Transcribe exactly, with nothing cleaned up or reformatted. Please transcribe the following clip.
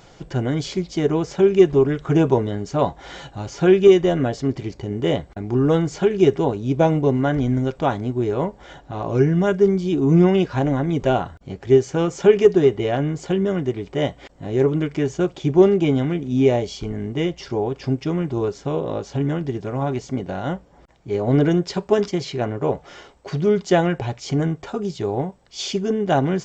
부터는 실제로 설계도를 그려보면서 어, 설계에 대한 말씀을 드릴 텐데, 물론 설계도 이 방법만 있는 것도 아니고요. 어, 얼마든지 응용이 가능합니다. 예, 그래서 설계도에 대한 설명을 드릴 때 어, 여러분들께서 기본 개념을 이해하시는데 주로 중점을 두어서 어, 설명을 드리도록 하겠습니다. 예, 오늘은 첫 번째 시간으로 구들장을 받치는 턱이죠. 식은담을